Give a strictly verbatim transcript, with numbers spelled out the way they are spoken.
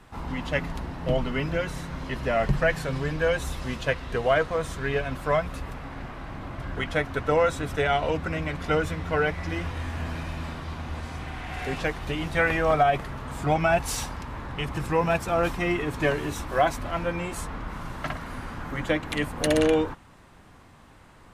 We check all the windows. If there are cracks on windows, we check the wipers, rear and front. We check the doors if they are opening and closing correctly. We check the interior, like floor mats, if the floor mats are okay, if there is rust underneath. We check if all